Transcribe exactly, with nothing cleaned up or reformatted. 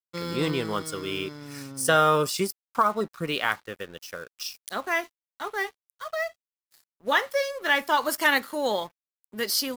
communion once a week. So she's probably pretty active in the church. Okay. Okay. Okay. One thing that I thought was kind of cool that she